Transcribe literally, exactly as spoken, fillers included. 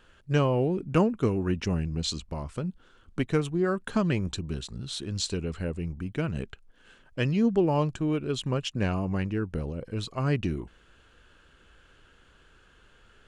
"No, don't go," rejoined Missus Boffin, "because we are coming to business instead of having begun it, and you belong to it as much now, my dear Bella, as I do."